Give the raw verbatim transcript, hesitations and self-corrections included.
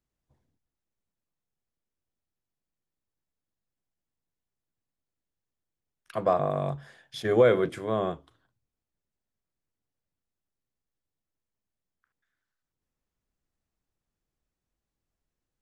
Ah bah, j'ai, ouais, ouais, tu vois.